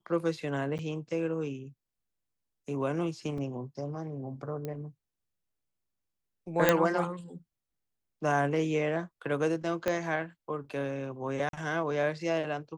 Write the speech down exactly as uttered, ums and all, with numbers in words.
profesionales íntegros y, y bueno, y sin ningún tema, ningún problema. Pero Bueno, bueno, Juanjo. dale, Yera, creo que te tengo que dejar porque voy a, ajá, voy a ver si adelanto